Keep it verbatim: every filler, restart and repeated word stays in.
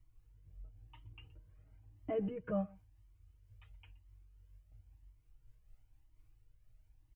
ẹbí kan,